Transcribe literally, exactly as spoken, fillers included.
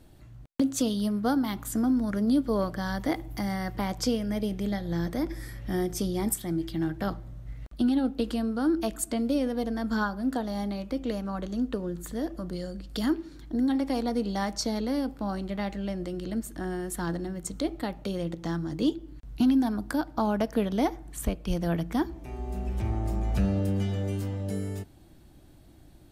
ചെയ്യുമ്പോൾ മാക്സിമം മുറിഞ്ഞു പോകാതെ പാച്ച് ചെയ്യുന്ന രീതിയിലല്ലാതെ ചെയ്യാൻ ശ്രമിക്കണം കേട്ടോ. ഇങ്ങനെ ഒട്ടിക്കുമ്പം എക്സ്റ്റെൻഡ് ചെയ്ത് വരുന്ന ഭാഗം കളയാനായിട്ട് ക്ലേ മോഡലിംഗ് ടൂൾസ് ഉപയോഗിക്കാം. നിങ്ങളുടെ കയ്യിൽ അതില്ലാച്ചാൽ പോയിൻറ്റഡ് ആയിട്ടുള്ള എന്തെങ്കിലും സാധനം വെച്ചിട്ട് കട്ട് ചെയ്തെടുത്താൽ മതി. ഇനി നമുക്ക് ഓടക്കിടൽ സെറ്റ് ചെയ്ത് കൊടുക്കാം.